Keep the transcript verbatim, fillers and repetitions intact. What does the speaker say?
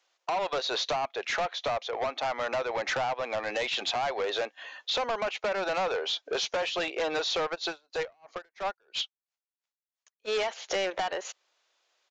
All of us have stopped at truck stops at one time or another when traveling on the nation's highways, and some are much better than others, especially in the services that they offer to truckers. Yes, Dave, that is